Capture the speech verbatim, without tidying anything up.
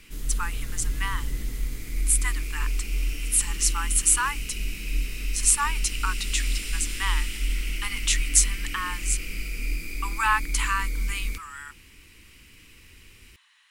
satisfy him as a man. Instead of that, it satisfies society. Society ought to treat him as a man, and it treats him as a ragtag laborer.